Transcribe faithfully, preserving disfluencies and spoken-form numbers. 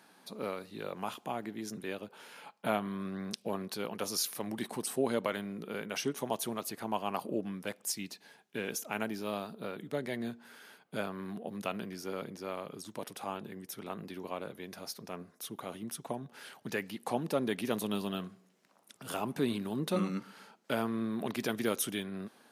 äh, hier machbar gewesen wäre. Ähm, und, äh, und das ist vermutlich kurz vorher bei den äh, in der Schildformation, als die Kamera nach oben wegzieht, äh, ist einer dieser äh, Übergänge, ähm, um dann in dieser in dieser Supertotalen irgendwie zu landen, die du gerade erwähnt hast, und dann zu Karim zu kommen. Und der kommt dann, der geht dann so eine so eine Rampe hinunter mhm. ähm, und geht dann wieder zu den